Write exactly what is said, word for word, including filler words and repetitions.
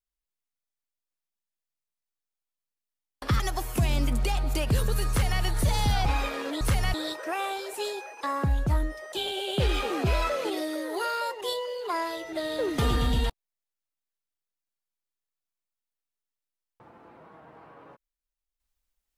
I never friended that dick. Was a ten out of ten. Me ten out of crazy. I don't care. You walk in my room.